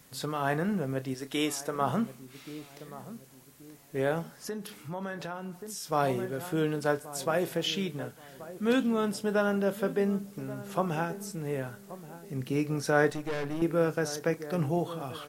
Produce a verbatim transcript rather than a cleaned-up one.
Zum einen, wenn wir diese Geste machen, wir sind momentan zwei, wir fühlen uns als zwei verschiedene. Mögen wir uns miteinander verbinden, vom Herzen her, in gegenseitiger Liebe, Respekt und Hochachtung.